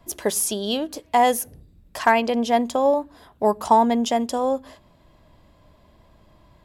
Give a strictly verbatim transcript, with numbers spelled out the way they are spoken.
it's perceived as kind and gentle or calm and gentle.